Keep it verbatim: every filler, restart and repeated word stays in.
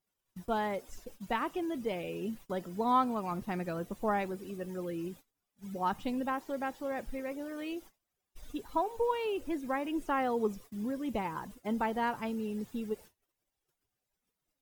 But back in the day, like long, long, long time ago, like before I was even really watching The Bachelor, Bachelorette pretty regularly, he, Homeboy, his writing style was really bad. And by that, I mean he would...